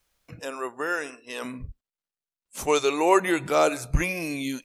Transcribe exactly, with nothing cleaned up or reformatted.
and revering him, for the Lord your God is bringing you